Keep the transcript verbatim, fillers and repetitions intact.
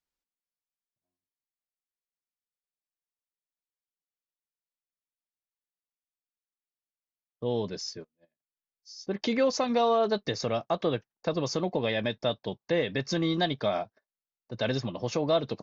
そうですよね。それ企業さん側だって、それは後で、例えばその子が辞めたとって、別に何か、だってあれですもんね、保証があるとか